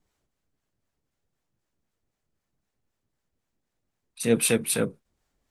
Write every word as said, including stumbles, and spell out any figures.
Siap, siap, siap.